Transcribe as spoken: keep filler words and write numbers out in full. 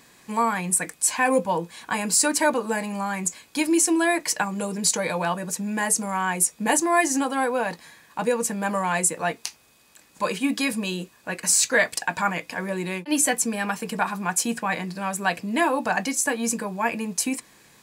lines, like terrible. I am so terrible at learning lines. Give me some lyrics, I'll know them straight away. I'll be able to mesmerise. Mesmerise is not the right word. I'll be able to memorise it, like, but if you give me like a script, I panic, I really do. And he said to me, am I thinking about having my teeth whitened? And I was like, no, but I did start using a whitening tooth.